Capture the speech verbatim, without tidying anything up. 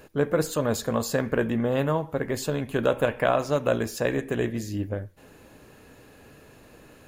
Le persone escono sempre di meno perché sono inchiodate a casa dalle serie televisive.